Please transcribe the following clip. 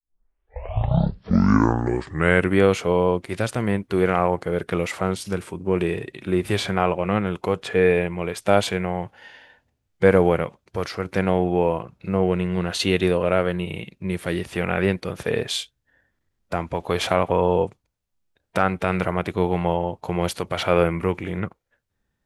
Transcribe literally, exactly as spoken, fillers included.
Pudieron los nervios o quizás también tuvieran algo que ver que los fans del fútbol le, le hiciesen algo, ¿no? En el coche, molestasen o... Pero bueno, por suerte no hubo, no hubo ningún así herido grave ni, ni falleció nadie, entonces tampoco es algo tan tan dramático como, como esto pasado en Brooklyn, ¿no?